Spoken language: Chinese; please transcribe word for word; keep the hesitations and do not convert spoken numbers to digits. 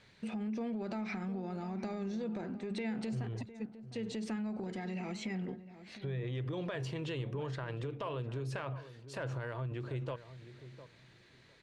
从中国到韩国，然后到日本，就这样，这三、嗯、这这这三个国家这条线路。对，也不用办签证，也不用啥，你就到了你就下下船，然后你就可以到。